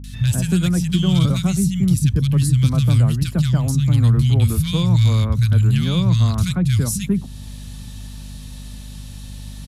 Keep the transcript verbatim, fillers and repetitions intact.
C'est un accident euh, rarissime qui s'est produit ce matin vers huit heures quarante-cinq dans le bourg de Fort, euh, près de Niort. Un tracteur s'écroule.